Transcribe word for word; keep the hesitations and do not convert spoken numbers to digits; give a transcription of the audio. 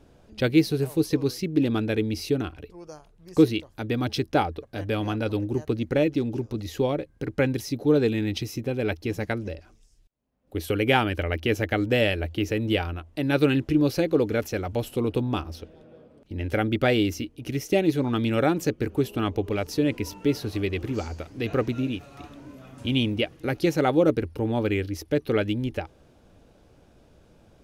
Ci ha chiesto se fosse possibile mandare missionari. Così abbiamo accettato e abbiamo mandato un gruppo di preti e un gruppo di suore per prendersi cura delle necessità della Chiesa caldea. Questo legame tra la Chiesa caldea e la Chiesa indiana è nato nel primo secolo grazie all'Apostolo Tommaso. In entrambi i paesi i cristiani sono una minoranza e per questo una popolazione che spesso si vede privata dei propri diritti. In India la Chiesa lavora per promuovere il rispetto alla dignità